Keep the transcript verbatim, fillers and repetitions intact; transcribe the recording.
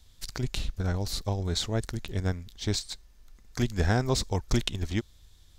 click, but I also always right click and then just click the handles or click in the view.